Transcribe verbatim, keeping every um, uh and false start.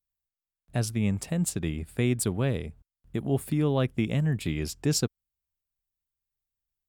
As the intensity fades away, it will feel like the energy is dissipating.